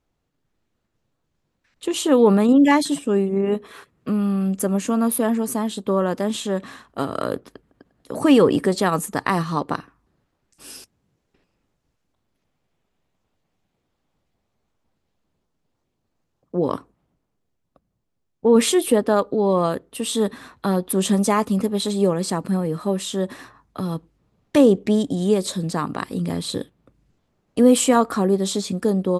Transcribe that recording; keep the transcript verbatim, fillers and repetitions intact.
就是我们应该是属于，嗯，怎么说呢？虽然说三十多了，但是呃，会有一个这样子的爱好吧。我我是觉得我就是呃，组成家庭，特别是有了小朋友以后是呃被逼一夜成长吧，应该是因为需要考虑的事情更多。